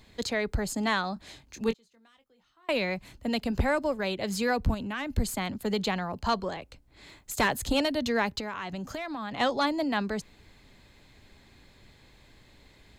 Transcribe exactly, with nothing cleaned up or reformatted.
military personnel, which is dramatically higher than the comparable rate of zero point nine percent for the general public. Stats Canada Director Ivan Claremont outlined the numbers